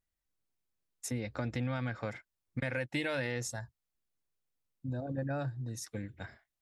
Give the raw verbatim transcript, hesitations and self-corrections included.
Sí, continúa mejor. Me retiro de esa. No, no, no, disculpa.